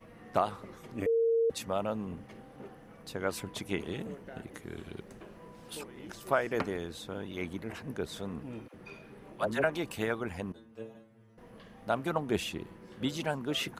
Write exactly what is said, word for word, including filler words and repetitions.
다 얘기했지만은 제가 솔직히 그 파일에 대해서 얘기를 한 것은 음. 완전하게 개혁을 했는데 남겨놓은 것이 미진한 것이